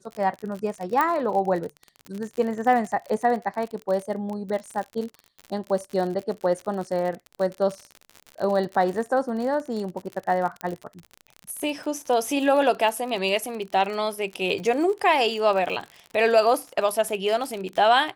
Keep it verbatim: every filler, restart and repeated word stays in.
quedarte unos días allá y luego vuelves. Entonces tienes esa, esa ventaja de que puedes ser muy versátil en cuestión de que puedes conocer pues dos, el país de Estados Unidos y un poquito acá de Baja California. Sí, justo. Sí, luego lo que hace mi amiga es invitarnos de que yo nunca he ido a verla, pero luego, o sea, seguido nos invitaba